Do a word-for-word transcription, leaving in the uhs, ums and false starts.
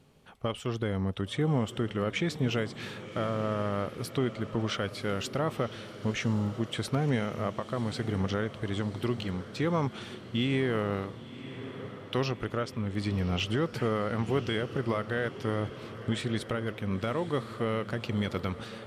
Пообсуждаем эту тему, стоит ли вообще снижать, стоит ли повышать штрафы. В общем, будьте с нами, а пока мы с Игорем Маржарета перейдем к другим темам. И тоже прекрасное нововведение нас ждет. эм вэ дэ предлагает усилить проверки на дорогах. Каким методом?